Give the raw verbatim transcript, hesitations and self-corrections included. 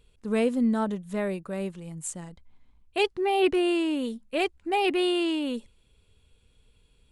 The raven nodded very gravely and said, "It may be! It may be!"